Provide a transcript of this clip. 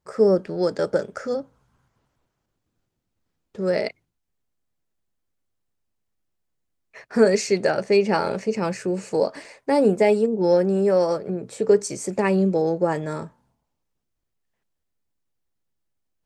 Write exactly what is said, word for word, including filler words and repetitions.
课读我的本科。对，是的，非常非常舒服。那你在英国，你有你去过几次大英博物馆呢？